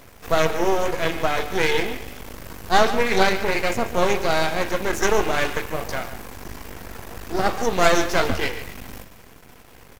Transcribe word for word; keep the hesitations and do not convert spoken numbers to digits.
by road and by plane, आज मेरी life में एक ऐसा पॉइंट आया है जब मैं जीरो माइल तक पहुंचा, लाखों माइल चल के